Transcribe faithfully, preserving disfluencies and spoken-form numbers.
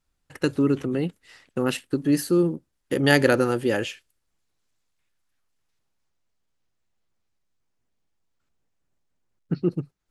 arquitetura também. Então acho que tudo isso eh, me agrada na viagem.